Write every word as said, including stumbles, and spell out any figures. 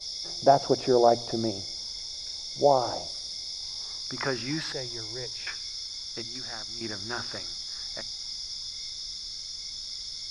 That's what you're like to me. Why? Because you say you're rich and you have need of nothing.